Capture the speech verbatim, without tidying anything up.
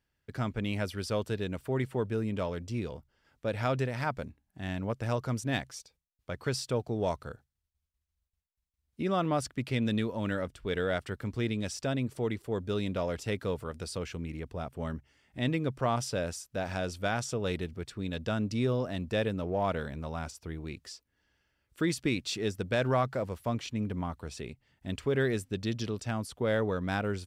The company has resulted in a forty-four billion dollars deal, but how did it happen, and what the hell comes next? By Chris Stokel-Walker. Elon Musk became the new owner of Twitter after completing a stunning forty-four billion dollars takeover of the social media platform, ending a process that has vacillated between a done deal and dead in the water in the last three weeks. Free speech is the bedrock of a functioning democracy, and Twitter is the digital town square where matters